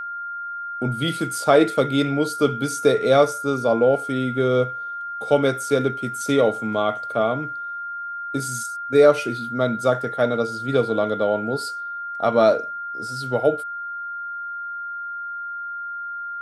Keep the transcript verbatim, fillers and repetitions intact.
und wie viel Zeit vergehen musste, bis der erste salonfähige kommerzielle P C auf den Markt kam, ist sehr, sch- ich meine, sagt ja keiner, dass es wieder so lange dauern muss, aber es ist überhaupt